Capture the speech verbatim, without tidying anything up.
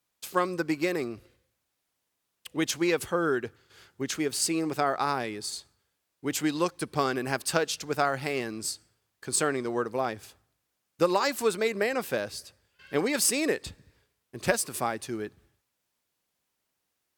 from the beginning, which we have heard, which we have seen with our eyes, which we looked upon and have touched with our hands concerning the word of life. The life was made manifest, and we have seen it and testified to it,